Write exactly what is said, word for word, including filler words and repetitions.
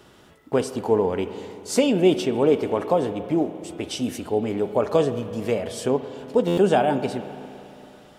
questi colori. Se invece volete qualcosa di più specifico, o meglio qualcosa di diverso, potete usare anche se